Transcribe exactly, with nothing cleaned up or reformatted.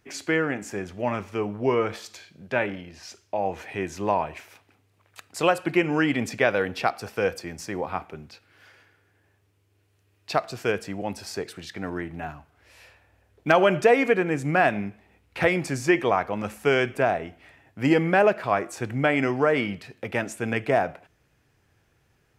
experiences one of the worst days of his life. So let's begin reading together in chapter thirty and see what happened. Chapter thirty, one to six, we're just going to read now. Now when David and his men came to Ziklag on the third day, the Amalekites had made a raid against the Negeb.